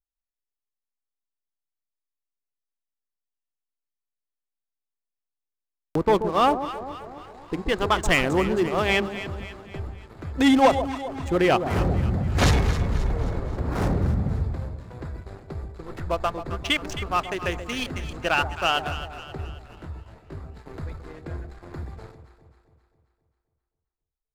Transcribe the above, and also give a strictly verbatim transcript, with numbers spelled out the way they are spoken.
Bố tôi nữa. Tính tiền cho bạn trẻ luôn cái gì nữa em. Đi luôn. Chưa đi à? Botando no chip, se não aceita esse desgraçado.